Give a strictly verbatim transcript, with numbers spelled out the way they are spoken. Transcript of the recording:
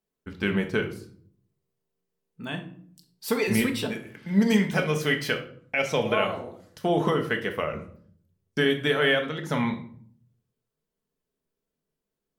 Ut ur mitt hus. Nej. Sw- Switchen? Min Nintendo Switchen. Jag sålde wow. den. två komma sju fick jag för den. Det, det har ju ändå liksom...